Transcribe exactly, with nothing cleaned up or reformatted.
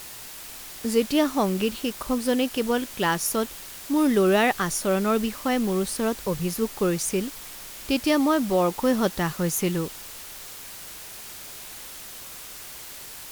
যেতিয়া সংগীত শিক্ষকজনে কেৱল ক্লাছত মোৰ ল'ৰাৰ আচৰণৰ বিষয়ে মোৰ ওচৰত অভিযোগ কৰিছিল তেতিয়া মই বৰকৈ হতাশ হৈছিলোঁ।